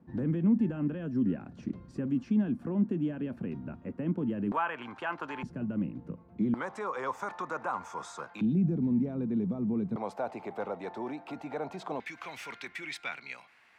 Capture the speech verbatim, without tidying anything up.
Benvenuti da Andrea Giuliacci. Si avvicina il fronte di aria fredda. È tempo di adeguare l'impianto di riscaldamento. Il meteo è offerto da Danfoss, il leader mondiale delle valvole termostatiche per radiatori che ti garantiscono più comfort e più risparmio.